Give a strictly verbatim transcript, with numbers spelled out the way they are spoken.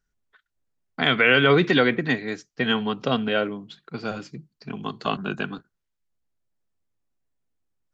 Bueno, pero los viste lo que tiene es tener un montón de álbumes, cosas así. Tiene un montón de temas.